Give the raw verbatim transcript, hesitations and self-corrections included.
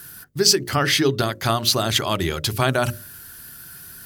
Visit carshield dot com slash audio to find out